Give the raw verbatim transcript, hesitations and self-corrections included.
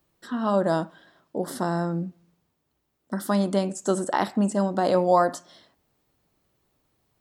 gehouden. Of uh, waarvan je denkt dat het eigenlijk niet helemaal bij je hoort.